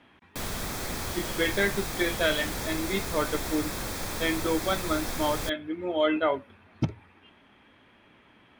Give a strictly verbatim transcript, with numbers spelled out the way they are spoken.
It's better to stay silent and be thought a fool than to open one's mouth and remove all doubt.